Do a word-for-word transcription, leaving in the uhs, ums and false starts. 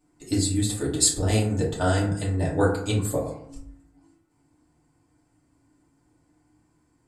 is used for displaying the time and network info.